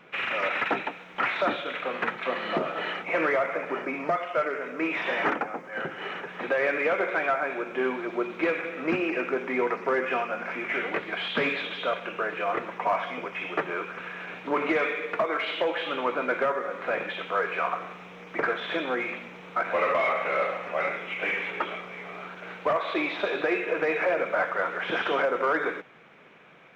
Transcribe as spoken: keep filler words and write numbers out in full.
uh, assessment from, from uh, Henry, I think, would be much better than me standing out there today. And the other thing I think would do, it would give me a good deal to bridge on in the future. It would give states some stuff to bridge on, McCloskey, which he would do. It would give other spokesmen within the government things to bridge on. Because Henry, I think... What about, uh, why does the state say something? Well, see, they, they've had a backgrounder. Cisco had a very good